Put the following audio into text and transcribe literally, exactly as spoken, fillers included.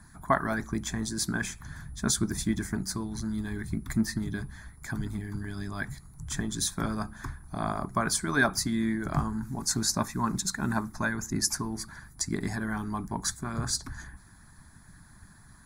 quite radically change this mesh just with a few different tools, and you know we can continue to come in here and really like change this further, uh, but it's really up to you um, what sort of stuff you want. Just go and have a play with these tools to get your head around Mudbox first.